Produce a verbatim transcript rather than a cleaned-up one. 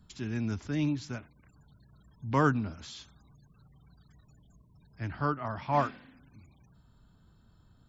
in the things that burden us and hurt our heart